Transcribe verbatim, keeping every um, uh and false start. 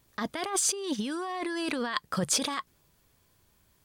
新しい ユーアールエル はこちら。